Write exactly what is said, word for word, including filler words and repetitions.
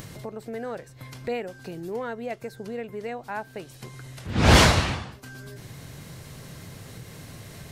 por los menores, pero que no había que subir el video a Facebook.